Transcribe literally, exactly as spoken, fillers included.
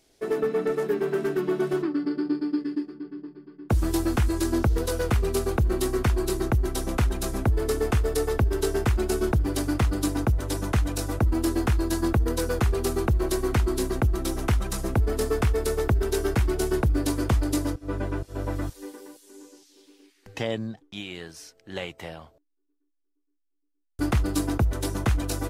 Ten years later.